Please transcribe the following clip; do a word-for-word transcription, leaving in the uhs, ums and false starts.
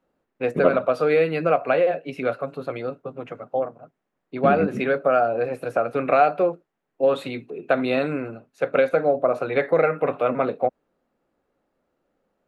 Este, me la paso bien yendo a la playa y si vas con tus amigos, pues mucho mejor, ¿no? Igual uh-huh. sirve para desestresarte un rato o si también se presta como para salir a correr por todo el malecón.